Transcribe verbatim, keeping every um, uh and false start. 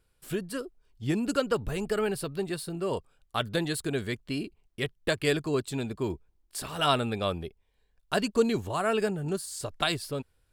Fridge ఎందుకంత భయంకరమైన శబ్దం చేస్తుందో అర్థం చేసుకునే వ్యక్తి ఎట్టకేలకు వచ్చినందుకు చాలా ఆనందంగా ఉంది. అది కొన్ని వారాలుగా నన్ను సతాయిస్తోంది.